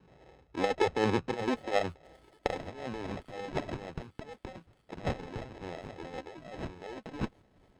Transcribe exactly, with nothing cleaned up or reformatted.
uma questão de produção.